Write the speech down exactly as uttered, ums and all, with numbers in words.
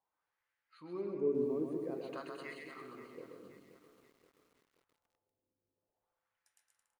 Schulen wurden häufig anstatt Kirchen angestanden.